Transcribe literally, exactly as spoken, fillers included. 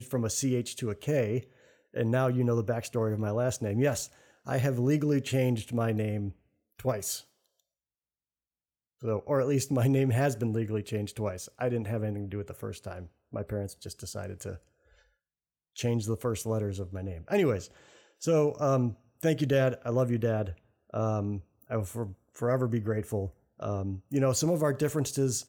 from a C H to a K. And now you know the backstory of my last name. Yes, I have legally changed my name twice. So, or at least my name has been legally changed twice. I didn't have anything to do with the first time. My parents just decided to change the first letters of my name. Anyways, so um, thank you, Dad. I love you, Dad. Um, I will for, forever be grateful. Um, you know, some of our differences